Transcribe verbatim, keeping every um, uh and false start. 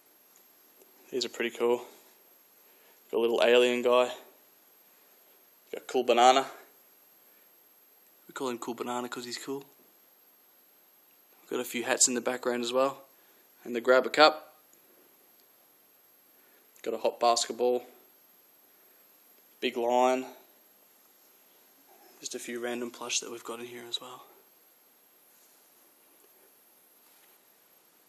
These are pretty cool. Got a little alien guy. Got Cool Banana. We call him Cool Banana because he's cool. Got a few hats in the background as well. And the Grabber Cup. Got a hot basketball. Big lion. Just a few random plush that we've got in here as well.